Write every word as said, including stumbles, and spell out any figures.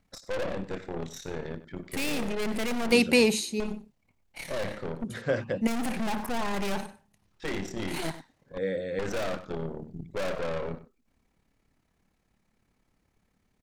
trasparente forse, più Sì, che diventeremo dei luce. pesci Ecco, dentro un acquario. sì, sì, eh, esatto, guarda,